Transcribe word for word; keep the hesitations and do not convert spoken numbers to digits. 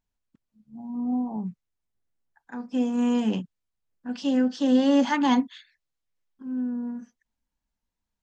โอ้โอเคโอเคโอเคถ้างั้นอืม